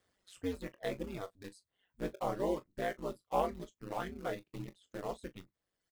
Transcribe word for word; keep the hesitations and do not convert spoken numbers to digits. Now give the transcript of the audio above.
exquisite agony of this, with a roar that was almost lion-like in its ferocity.